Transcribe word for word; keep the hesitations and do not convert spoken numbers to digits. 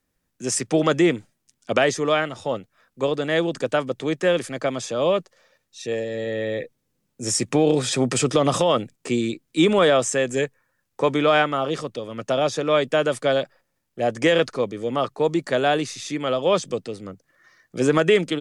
זה סיפור מדהים. הבעיה היא שהוא לא היה נכון. גורדון היוורד כתב בטוויטר לפני כמה שעות, שזה סיפור שהוא פשוט לא נכון, כי אם הוא היה עושה את זה, קובי לא היה מעריך אותו, והמטרה שלו הייתה דווקא לאתגר את קובי, והוא אמר, קובי קלה לי שישים על הראש באותו זמן. וזה מדהים, כאילו,